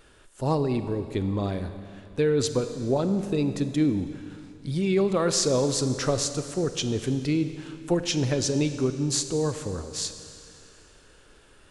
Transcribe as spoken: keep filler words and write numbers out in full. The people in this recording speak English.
Folly, broke in Maya. There is but one thing to do. Yield ourselves and trust to fortune, if indeed fortune has any good in store for us.